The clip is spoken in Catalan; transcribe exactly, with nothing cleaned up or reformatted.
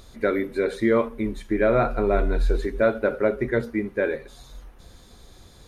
Digitalització inspirada en la necessitat de pràctiques d'interès.